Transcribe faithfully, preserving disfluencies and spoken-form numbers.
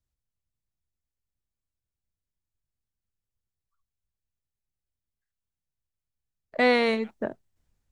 Eita.